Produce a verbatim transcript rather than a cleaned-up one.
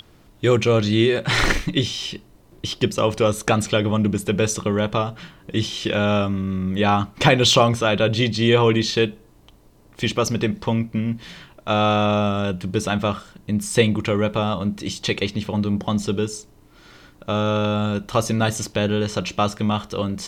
Yo, Georgie, ich, ich geb's auf, du hast ganz klar gewonnen, du bist der bessere Rapper. Ich, ähm, ja, keine Chance, Alter. G G, holy shit. Viel Spaß mit den Punkten. Äh, du bist einfach insane guter Rapper und ich check echt nicht, warum du im Bronze bist. Äh, trotzdem nices Battle, es hat Spaß gemacht und